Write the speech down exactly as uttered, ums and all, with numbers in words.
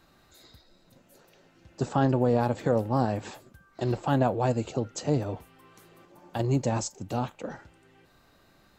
To find a way out of here alive, and to find out why they killed Teo, I need to ask the doctor.